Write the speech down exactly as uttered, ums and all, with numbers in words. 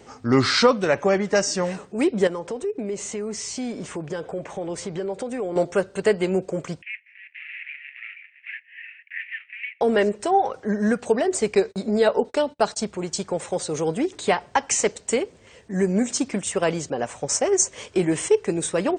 Le choc de la cohabitation. Oui, bien entendu, mais c'est aussi, il faut bien comprendre aussi, bien entendu, on emploie peut-être des mots compliqués. En même temps, le problème, c'est qu'il n'y a aucun parti politique en France aujourd'hui qui a accepté le multiculturalisme à la française et le fait que nous soyons